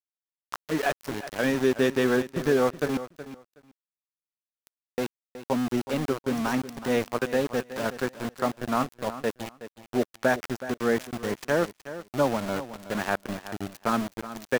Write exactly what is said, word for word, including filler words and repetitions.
I mean, they, they, they were, they were from the end of the ninety-day holiday that uh, President Trump announced of that he walked back his Liberation Day tariff. No one knows what's going to happen in two weeks' time, especially